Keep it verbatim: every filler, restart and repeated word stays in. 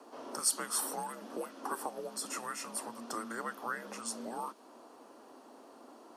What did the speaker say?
This makes floating point preferable in situations where the dynamic range is lower.